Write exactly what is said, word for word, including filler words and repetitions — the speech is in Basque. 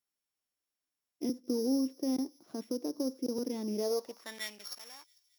Ez dugu uste jasotako zigorrean iradokitzen den bezala